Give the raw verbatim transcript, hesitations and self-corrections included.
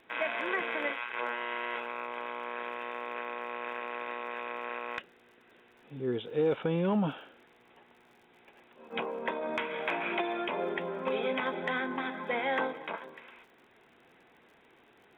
Here's F M.